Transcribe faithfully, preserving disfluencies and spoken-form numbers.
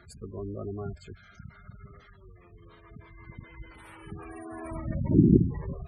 Questo gondone marcio.